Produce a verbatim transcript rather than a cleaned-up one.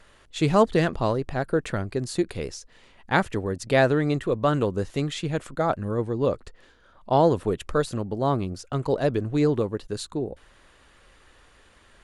She helped Aunt Polly pack her trunk and suitcase, afterwards gathering into a bundle the things she had forgotten or overlooked, all of which personal belongings Uncle Eben wheeled over to the school.